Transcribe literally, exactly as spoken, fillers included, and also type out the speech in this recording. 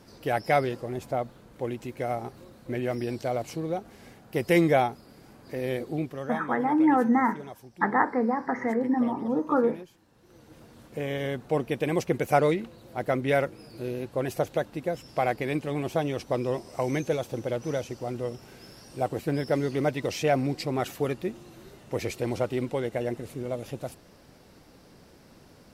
que acabe con esta política medioambiental absurda, que tenga eh, un programa Захваляння одне, а дати ляпаса рідному вуйкові. Eh, porque tenemos que empezar hoy a cambiar eh, con estas prácticas para que dentro de unos años, cuando aumenten las temperaturas y cuando la cuestión del cambio climático sea mucho más fuerte, pues estemos a tiempo de que hayan crecido la vegetación.